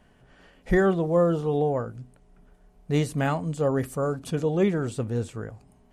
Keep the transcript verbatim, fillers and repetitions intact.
Hear the words of the Lord. These mountains are referred to the leaders of Israel.